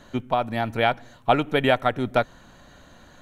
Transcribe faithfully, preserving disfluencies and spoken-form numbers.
උත්පාදන යන්ත්‍රයක් අලුත් වැඩියා කටයුත්තක්